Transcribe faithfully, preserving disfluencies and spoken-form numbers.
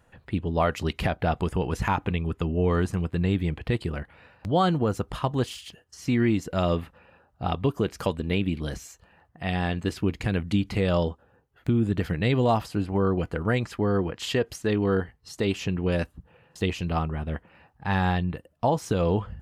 people largely kept up with what was happening with the wars and with the Navy in particular. One was a published series of uh, booklets called the Navy Lists, and this would kind of detail who the different naval officers were, what their ranks were, what ships they were stationed with, stationed on rather, and also